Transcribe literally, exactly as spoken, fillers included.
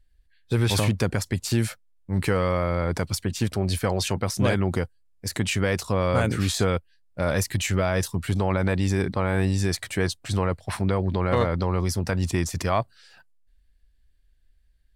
J'ai vu Ensuite, ça. ta perspective. Donc, euh, ta perspective, ton différenciant personnel. Ouais. Donc, euh, est-ce que tu vas être euh, ouais, plus, euh, est-ce que tu vas être plus dans l'analyse, dans l'analyse, est-ce que tu vas être plus dans la profondeur ou dans la, ouais. dans l'horizontalité, et cetera.